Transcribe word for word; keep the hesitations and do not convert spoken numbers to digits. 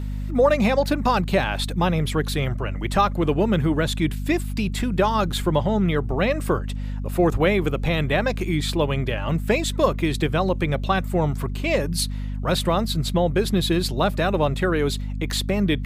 Morning Hamilton podcast. My name's Rick Zamprin. We talk with a woman who rescued fifty-two dogs from a home near Brantford. The fourth wave of the pandemic is slowing down. Facebook is developing a platform for kids. Restaurants and small businesses left out of Ontario's expanded